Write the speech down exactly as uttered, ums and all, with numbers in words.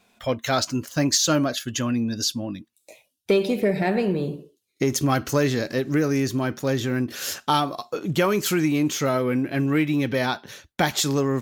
podcast, and thanks so much for joining me this morning. Thank you for having me. It's my pleasure. It really is my pleasure. And um, going through the intro and, and reading about Bachelor of